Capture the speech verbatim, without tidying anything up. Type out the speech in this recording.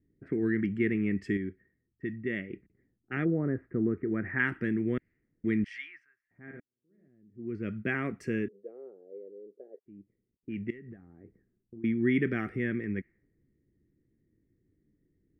That's what we're going to be getting into today. I want us to look at what happened when, when Jesus had a friend who was about to die, and in fact, he, he did die. We read about him in the